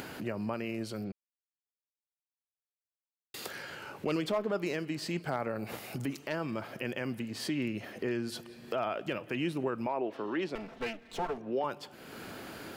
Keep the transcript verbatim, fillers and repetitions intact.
you know, monies. And when we talk about the M V C pattern, the M in M V C is, uh, you know, they use the word model for a reason. They sort of want